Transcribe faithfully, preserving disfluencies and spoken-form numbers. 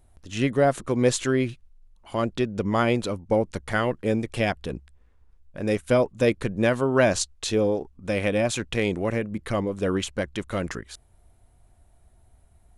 The geographical mystery haunted the minds of both the Count and the captain, and they felt they could never rest till they had ascertained what had become of their respective countries.